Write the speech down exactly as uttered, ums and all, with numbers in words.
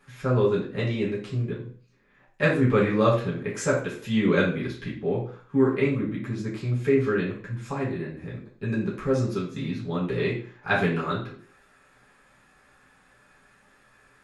fellow than any in the kingdom. Everybody loved him except a few envious people, who were angry because the king favored and confided in him. And in the presence of these, one day, Avenant,